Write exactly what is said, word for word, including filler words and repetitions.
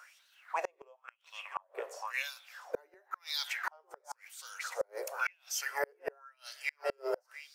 We think it will open up a lot of markets. Yeah. Now you're going after conferences first, right? Yeah. So you're, you're uh, in the green